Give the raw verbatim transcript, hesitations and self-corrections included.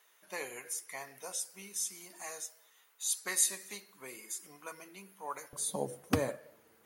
Methods can thus be seen as specific ways implementing product software.